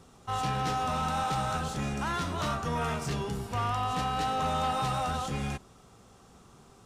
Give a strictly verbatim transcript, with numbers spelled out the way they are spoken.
I'm not going so far.